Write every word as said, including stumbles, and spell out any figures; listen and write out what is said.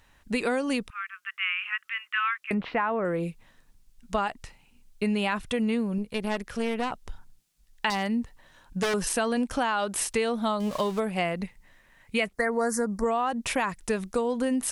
The early part of the day had been dark and showery, but in the afternoon it had cleared up, and, though sullen clouds still hung overhead, yet there was a broad tract of golden